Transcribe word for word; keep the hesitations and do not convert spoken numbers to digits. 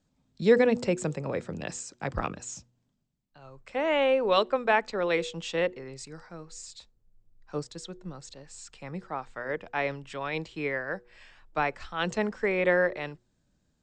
You're going to take something away from this, I promise. Okay, welcome back to Relationshit. It is your host, hostess with the mostest, Cami Crawford. I am joined here by content creator and